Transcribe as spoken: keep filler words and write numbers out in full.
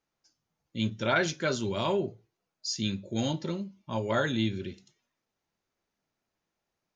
Em traje casual? se encontram ao ar livre.